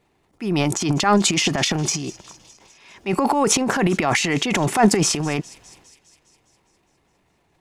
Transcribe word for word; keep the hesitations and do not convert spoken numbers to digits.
避免紧张局势的升级。美国国务卿克里表示，这种犯罪行为